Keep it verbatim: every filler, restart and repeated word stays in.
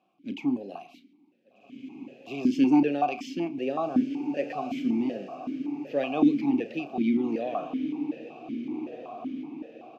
eternal life. Jesus says, I do not accept the honor that comes from men, for I know what kind of people you really are.